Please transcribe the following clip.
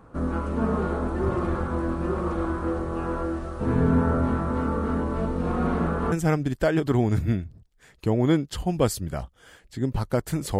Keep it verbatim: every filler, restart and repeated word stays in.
사람들이 딸려 들어오는 경우는 처음 봤습니다. 지금 바깥은 서